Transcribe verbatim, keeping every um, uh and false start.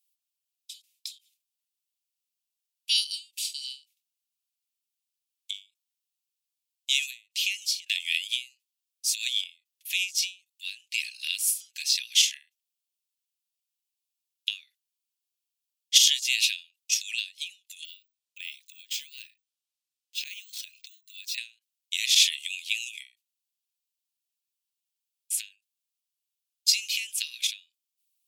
第一题。一，因为天气的原因，所以飞机晚点了四个小时。二，世界上除了英国、美国之外，还有很多国家也使用英语。三，今天早上